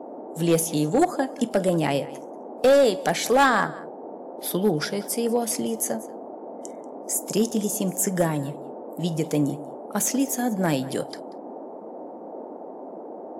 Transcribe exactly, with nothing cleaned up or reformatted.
Влез ей в ухо и погоняет. «Эй, пошла!» Слушается его ослица. Встретились им цыгане. Видят они, ослица одна идет.